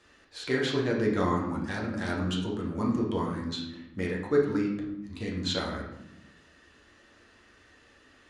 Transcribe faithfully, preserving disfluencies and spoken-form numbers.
Scarcely had they gone when Adam Adams opened one of the blinds, made a quick leap, and came inside.